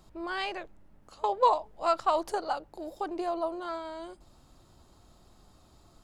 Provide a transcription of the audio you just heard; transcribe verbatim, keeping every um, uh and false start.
ไม่แต่เขาบอกว่าเขาจะรักกูคนเดียวแล้วนะ